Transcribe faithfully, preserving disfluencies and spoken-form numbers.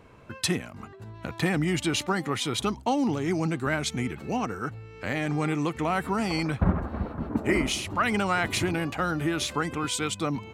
Tim. Now, Tim used his sprinkler system only when the grass needed water and when it looked like rain. He sprang into action and turned his sprinkler system